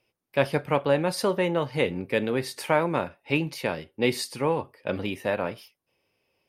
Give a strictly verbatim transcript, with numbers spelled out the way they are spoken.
Gall y problemau sylfaenol hyn gynnwys trawma, heintiau neu strôc ymhlith eraill.